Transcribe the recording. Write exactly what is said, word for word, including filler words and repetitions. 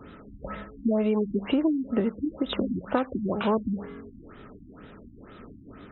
Новинки фильмов две тысячи двадцатого года.